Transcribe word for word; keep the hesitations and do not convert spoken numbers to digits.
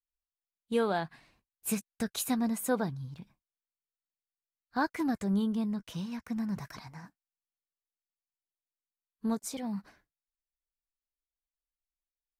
世はずっと貴様のそばにいる。悪魔と人間の契約なのだからな。もちろん